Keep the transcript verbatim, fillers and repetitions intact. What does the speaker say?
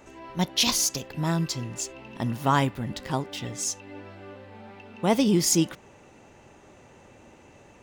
majestic mountains, and vibrant cultures. Whether you seek